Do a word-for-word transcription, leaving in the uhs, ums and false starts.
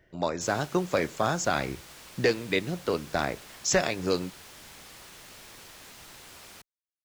mọi giá cũng phải phá giải, đừng để nó tồn tại, sẽ ảnh hưởng